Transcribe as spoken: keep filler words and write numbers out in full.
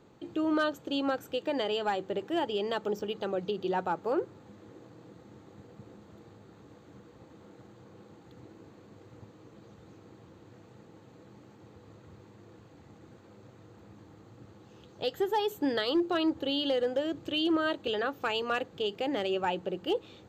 Two marks three marks கேட்க நிறைய வாய்ப்பு இருக்குது. அது என்ன அப்படின்னு சொல்லிட்டு நம்ம டீட்டெயிலாக பார்ப்போம். Exercise nine point த்ரீலேருந்து three mark இல்லைனா ஃபைவ் மார்க் கேட்க நிறைய வாய்ப்பு இருக்குது.